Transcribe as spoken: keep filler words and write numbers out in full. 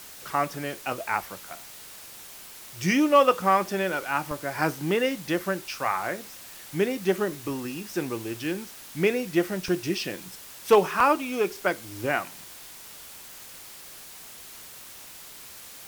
continent of Africa. Do you know the continent of Africa has many different tribes, many different beliefs and religions, many different traditions? So how do you expect them